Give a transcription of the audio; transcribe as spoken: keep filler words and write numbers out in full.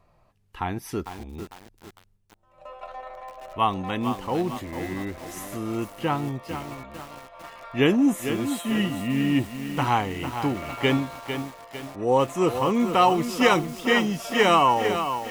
谭嗣同。望闻投止思张景，人死须臾待杜根。我自横刀向天笑，